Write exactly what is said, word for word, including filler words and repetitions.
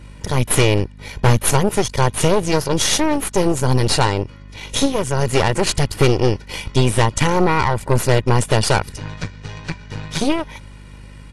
dreizehn. Bei zwanzig Grad Celsius und schönstem Sonnenschein. Hier soll sie also stattfinden, die Saitama Aufgussweltmeisterschaft. Hier